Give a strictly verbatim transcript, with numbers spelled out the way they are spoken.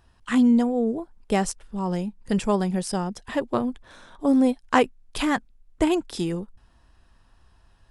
I know, gasped Polly, controlling her sobs. I won't. Only I can't thank you.